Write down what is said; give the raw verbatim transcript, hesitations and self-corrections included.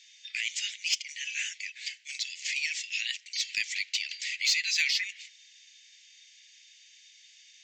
einfach nicht in der Lage, unser Fehlverhalten zu reflektieren. Ich sehe das ja schon.